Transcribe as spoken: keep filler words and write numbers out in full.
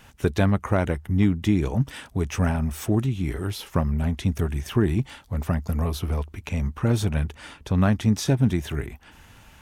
The Democratic New Deal, which ran forty years from nineteen thirty-three, when Franklin Roosevelt became president, till nineteen seventy-three.